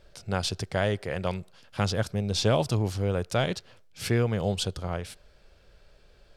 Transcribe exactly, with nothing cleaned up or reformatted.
naar zitten kijken. En dan gaan ze echt met dezelfde hoeveelheid tijd veel meer omzet draaien.